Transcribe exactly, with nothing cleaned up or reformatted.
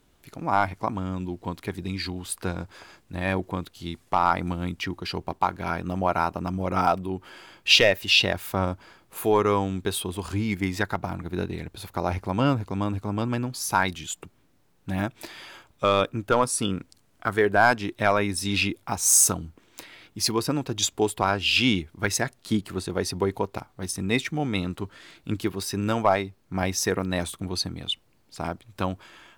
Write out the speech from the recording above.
ficam lá reclamando o quanto que a vida é injusta, né? O quanto que pai, mãe, tio, cachorro, papagaio, namorada, namorado, chefe, chefa foram pessoas horríveis e acabaram com a vida dele. A pessoa fica lá reclamando, reclamando, reclamando, mas não sai disto, né? Uh, então, assim, a verdade, ela exige ação. E se você não está disposto a agir, vai ser aqui que você vai se boicotar. Vai ser neste momento em que você não vai mais ser honesto com você mesmo, sabe? Então,